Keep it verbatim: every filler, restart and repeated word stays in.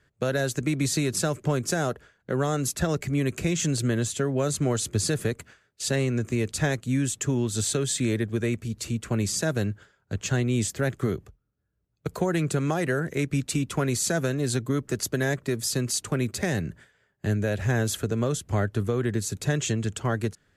But as the B B C itself points out, Iran's telecommunications minister was more specific, saying that the attack used tools associated with A P T twenty-seven, a Chinese threat group. According to MITRE, A P T twenty-seven is a group that's been active since twenty ten, and that has, for the most part, devoted its attention to targets